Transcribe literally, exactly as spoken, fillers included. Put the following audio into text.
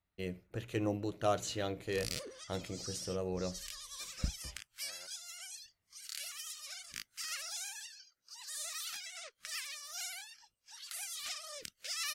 E perché non buttarsi anche, anche in questo lavoro?